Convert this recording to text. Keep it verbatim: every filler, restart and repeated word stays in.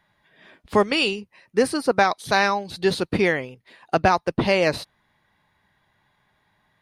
For me, this is about sounds disappearing, about the past.